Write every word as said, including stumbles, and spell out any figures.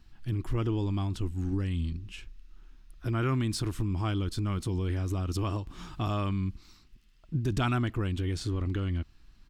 an incredible amount of range. And I don't mean sort of from high-low to notes, although he has that as well. Um, the dynamic range, I guess, is what I'm going at.